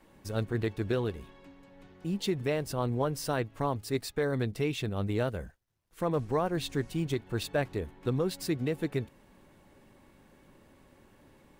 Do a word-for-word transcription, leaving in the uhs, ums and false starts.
unpredictability. Each advance on one side prompts experimentation on the other. From a broader strategic perspective, the most significant